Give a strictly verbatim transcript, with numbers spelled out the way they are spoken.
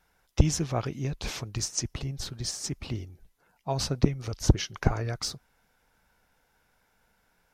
Diese variiert von Disziplin zu Disziplin, außerdem wird zwischen Kajaks